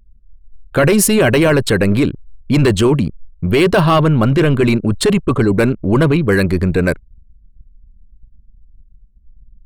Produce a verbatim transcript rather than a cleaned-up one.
கடைசி அடையாளச் சடங்கில், இந்த ஜோடி வேத ஹாவன் மந்திரங்களின் உச்சரிப்புகளுடன் உணவை வழங்குகின்றனர்.